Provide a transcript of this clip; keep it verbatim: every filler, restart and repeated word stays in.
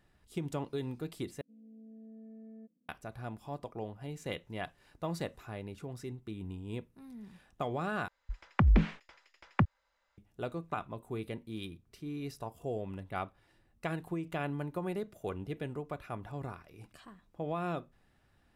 คิมจองอึนก็ขีดเส้นจะทำข้อตกลงให้เสร็จเนี่ยต้องเสร็จภายในช่วงสิ้นปีนี้แต่ว่าแล้วก็กลับมาคุยกันอีกที่สต็อกโฮล์มนะครับการคุยกันมันก็ไม่ได้ผลที่เป็นรูปธรรมเท่าไหร่เพราะว่า